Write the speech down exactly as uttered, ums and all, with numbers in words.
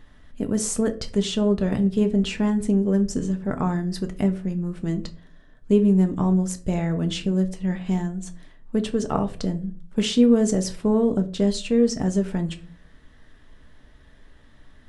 It was slit to the shoulder and gave entrancing glimpses of her arms with every movement, leaving them almost bare when she lifted her hands, which was often, for she was as full of gestures as a Frenchman.